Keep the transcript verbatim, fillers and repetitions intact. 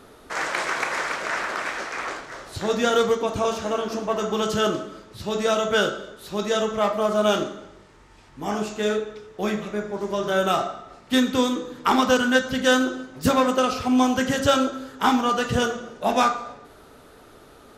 Saudi আরবের কথাও সাধারণ সম্পাদক বলেছেন। সৌদি আরবে সৌদি আরবরা আপনারা জানেন মানুষকে ওইভাবে প্রোটোকল দেয় না, কিন্তু আমাদের নেতৃত্বকে যেভাবে তারা সম্মান দেখিয়েছেন আমরা দেখেন অবাক